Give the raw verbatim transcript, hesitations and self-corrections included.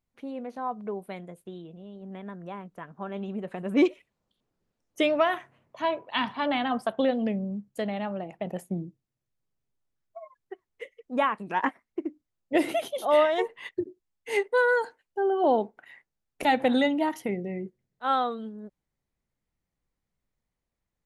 พี่ไม่ชอบดูแฟนตาซีนี่แนะนำยากจังเพราะในนี้มีแต่แฟนตาซี จริงปะถ้าอ่ะถ้าแนะนำสักเรื่องหนึ่งจะแนะนำอะไรแฟนตาซี ยากอีกละโอ้ย เออตลกกลายเป็นเรื่องยากเฉยเลยเอ่ม